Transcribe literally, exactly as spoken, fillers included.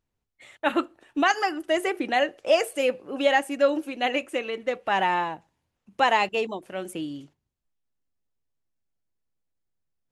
Más me gustó ese final. Ese hubiera sido un final excelente para, para Game of Thrones y